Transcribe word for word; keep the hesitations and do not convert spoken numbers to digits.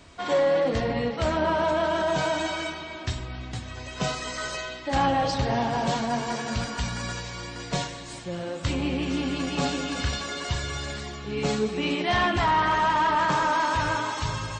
Te vas, t'aràs sabir i ho dirà